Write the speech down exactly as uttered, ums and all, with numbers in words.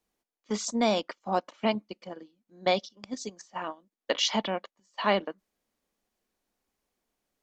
The snake fought frantically, making hissing sounds that shattered the silence.